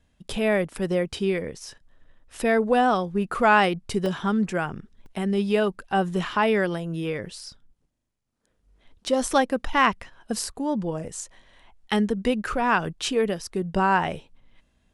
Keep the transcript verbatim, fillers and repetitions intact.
cared for their tears. Farewell, we cried to the humdrum and the yoke of the hireling years. Just like a pack of schoolboys, and the big crowd cheered us goodbye.